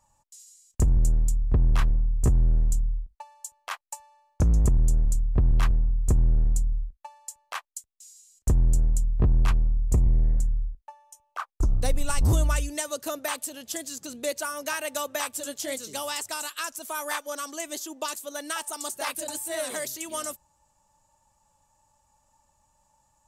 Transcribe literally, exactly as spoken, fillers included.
They be like, Quinn, why you never come back to the trenches? Cause bitch, I don't gotta go back to the trenches. Go ask all the ops if I rap when I'm living. Shoebox full of knots, I'ma stack to the ceiling. Her, she wanna